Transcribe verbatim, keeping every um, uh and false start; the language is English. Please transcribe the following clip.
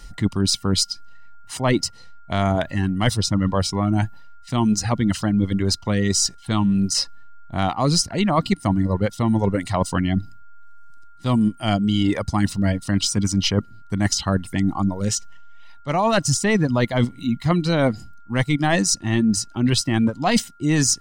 Cooper's first flight, uh, and my first time in Barcelona. Filmed helping a friend move into his place. Filmed, uh, I'll just, you know, I'll keep filming a little bit. Film a little bit in California. Film uh, me applying for my French citizenship, the next hard thing on the list. But all that to say that, like, I've you come to recognize and understand that life is